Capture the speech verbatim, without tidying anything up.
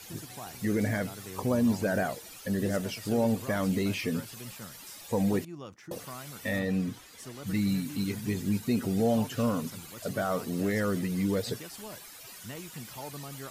you're going to have cleansed that out, and you're going to have a strong foundation from which, and the, the, the we think long term about where the U S